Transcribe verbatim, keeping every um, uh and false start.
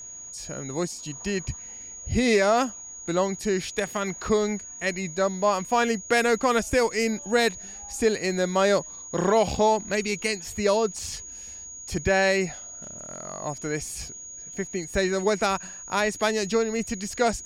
Um, the voices you did hear belong to Stefan Kung, Eddie Dunbar, and finally Ben O'Connor, still in red, still in the maillot rojo, maybe against the odds today uh, after this fifteenth stage of the Vuelta a España. Joining me to discuss